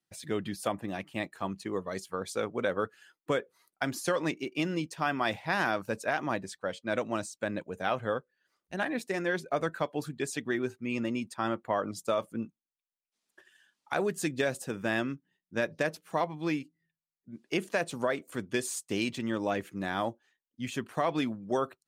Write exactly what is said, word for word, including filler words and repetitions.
to go do something I can't come to or vice versa, whatever. But I'm certainly in the time I have that's at my discretion. I don't want to spend it without her. And I understand there's other couples who disagree with me and they need time apart and stuff. And I would suggest to them that that's probably, if that's right for this stage in your life now, you should probably work